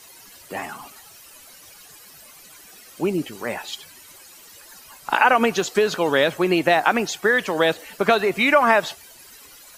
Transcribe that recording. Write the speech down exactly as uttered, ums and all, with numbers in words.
down. We need to rest. I don't mean just physical rest. We need that. I mean spiritual rest. Because if you don't have